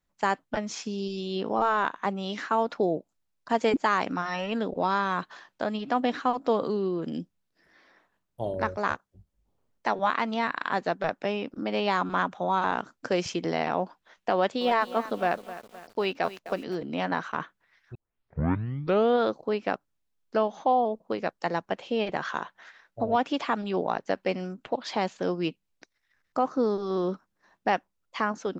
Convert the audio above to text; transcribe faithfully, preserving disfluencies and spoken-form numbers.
จัดบัญชีว่าอันนี้เข้าถูกค่าใช้จ่ายไหมหรือว่าตัวนี้ต้องไปเข้าตัวอื่นอ๋อหลักๆแต่ว่าอันเนี้ยอาจจะแบบไม่ไม่ได้ยากมากเพราะว่าเคยชินแล้วแต่ว่าที่ยากก็คือแบบคุยกับคนอื่นเนี่ยแหละค่ะเออคุยกับโลคอลคุยกับแต่ละประเทศอะค่ะเพอ๋อราะว่าที่ทำอยู่อะจะเป็นพวกแชร์เซอร์วิสก็คือแบบทางศูนย์